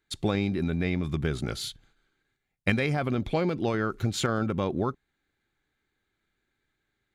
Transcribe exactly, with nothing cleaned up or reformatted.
explained in the name of the business. And they have an employment lawyer concerned about work